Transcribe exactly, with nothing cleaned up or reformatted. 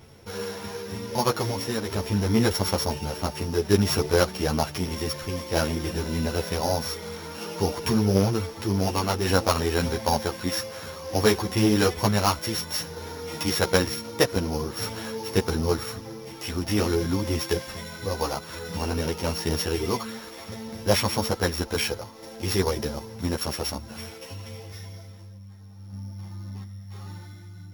On va commencer avec un film de mille neuf cent soixante-neuf, un film de Dennis Hopper qui a marqué les esprits car il est devenu une référence pour tout le monde. Tout le monde en a déjà parlé, je ne vais pas en faire plus. On va écouter le premier artiste qui s'appelle Steppenwolf. Steppenwolf, qui veut dire le loup des steppes. Ben voilà, pour un américain c'est assez rigolo. La chanson s'appelle The Pusher, Easy Rider, mille neuf cent soixante-neuf.